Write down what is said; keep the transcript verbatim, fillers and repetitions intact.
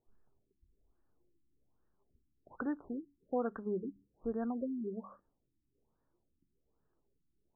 Включи сорок видов сиреноголовых.